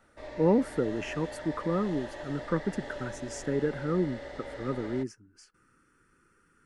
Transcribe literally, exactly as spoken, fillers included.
Also, the shops were closed and the property classes stayed at home, but for other reasons.